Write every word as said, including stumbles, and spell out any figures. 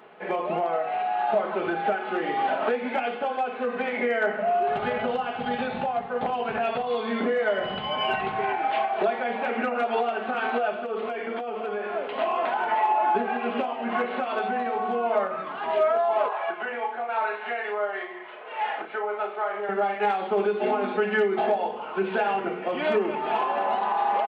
Most of our parts of this country. Thank you guys so much for being here. It means a lot to be this far from home and have all of you here. Like I said, we don't have a lot of time left, so let's make the most of it. This is the song we just shot a video for. The video will come out in January, but you're with us right here, right now. So this one is for you. It's called The Sound of Truth.